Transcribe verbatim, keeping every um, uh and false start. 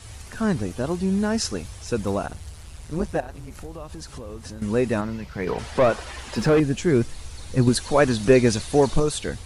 "Kindly, that'll do nicely," said the lad. And with that, he pulled off his clothes and lay down in the cradle. But, to tell you the truth, it was quite as big as a four-poster.